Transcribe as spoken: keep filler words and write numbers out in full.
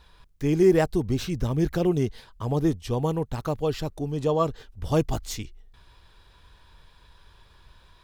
তেলের এত বেশি দামের কারণে আমাদের জমানো টাকাপয়সা কমে যাওয়ার ভয় পাচ্ছি।